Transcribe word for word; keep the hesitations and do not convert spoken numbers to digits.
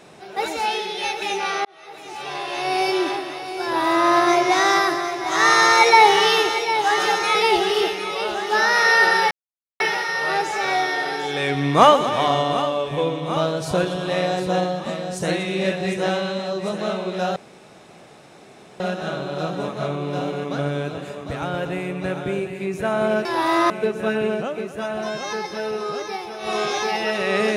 प्यारे नबी की ज़ात पर